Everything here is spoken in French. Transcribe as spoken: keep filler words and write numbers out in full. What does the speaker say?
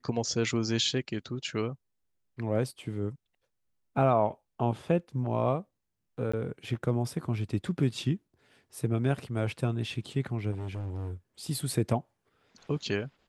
commencer à jouer aux échecs et tout, tu vois. Ouais, si tu veux. Alors, en fait, moi, euh, j'ai commencé quand j'étais tout petit. C'est ma mère qui m'a acheté un échiquier quand j'avais genre euh, six ou sept ans. Ok.